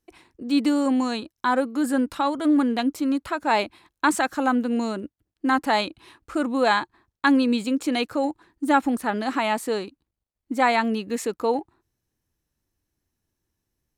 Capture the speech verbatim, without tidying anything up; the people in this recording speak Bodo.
दिदोमै आरो गोजोनथाव रोंमोनदांथिनि थाखाय आसा खालामदोंमोन, नाथाय फोरबोआ आंनि मिजिंथिनायखौ जाफुंसारनो हायासै, जाय आंनि गोसोखौ